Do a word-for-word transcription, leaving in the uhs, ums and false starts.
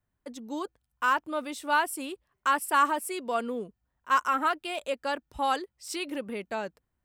मजगूत, आत्मविश्वासी आ साहसी बनू, आ अहाँकेँ एकर फल शीघ्र भेटत।